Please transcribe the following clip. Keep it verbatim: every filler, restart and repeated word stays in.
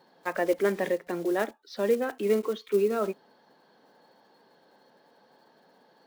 Placa de planta rectangular, sòlida i ben construïda horitzontalment.